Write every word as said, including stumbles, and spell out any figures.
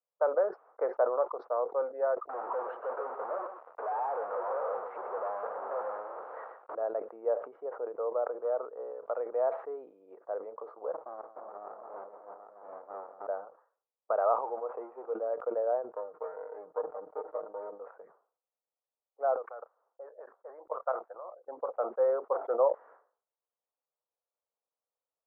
Tal vez que estar uno acostado todo el día como un perro encuentra, ¿no? Claro, no, no, sí, la, la, la actividad física sobre todo para recrear, eh, para recrearse y estar bien con su cuerpo. Para, para abajo, como se dice con la, con la edad, entonces es importante estar moviéndose. Claro, claro. Es, es, es importante, ¿no? Es importante porque uno